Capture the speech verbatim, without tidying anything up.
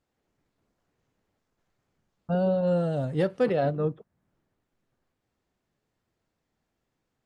ああ、やっぱりあの、